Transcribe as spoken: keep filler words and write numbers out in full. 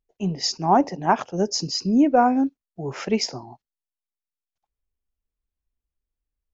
Yn de sneintenacht lutsen sniebuien oer Fryslân.